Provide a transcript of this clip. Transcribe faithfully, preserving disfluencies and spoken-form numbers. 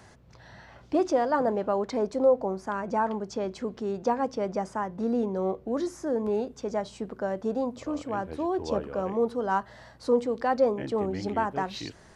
Peche lana meba uche juno gongsa yarumbuche chuki jagache jasa dili no ursu ni cheja shubka didin chushwa zo chebka monsola sonchu gaden jong jimba darsh.